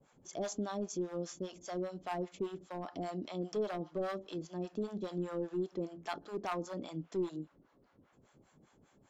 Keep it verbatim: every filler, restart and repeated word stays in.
S nine zero six seven five three four M, and date of birth is nineteenth January two thousand three.